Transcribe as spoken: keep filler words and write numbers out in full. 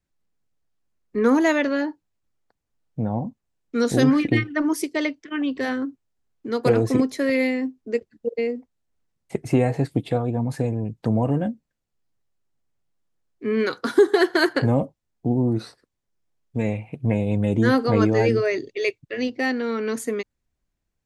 No, la verdad, ¿No? no soy muy Uf, de, y- de música electrónica. No pero conozco si, mucho de, de, de- si, si has escuchado, digamos, el Tomorrowland, No. ¿no? Uy, me, me, me, herí- No, me como dio te digo, ahí. el, electrónica no, no se me...